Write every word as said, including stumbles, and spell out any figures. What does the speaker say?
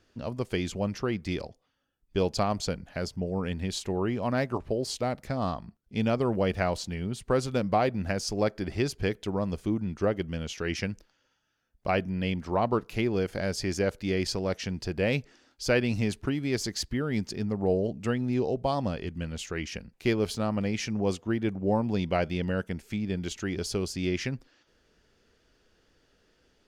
of the Phase one trade deal. Bill Thompson has more in his story on agripulse dot com. In other White House news, President Biden has selected his pick to run the Food and Drug Administration. Biden named Robert Califf as his F D A selection today, citing his previous experience in the role during the Obama administration. Califf's nomination was greeted warmly by the American Feed Industry Association.